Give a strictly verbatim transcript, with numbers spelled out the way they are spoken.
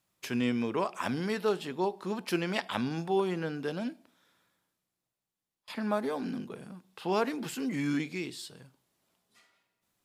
주님으로 안 믿어지고 그 주님이 안 보이는 데는 할 말이 없는 거예요. 부활이 무슨 유익이 있어요?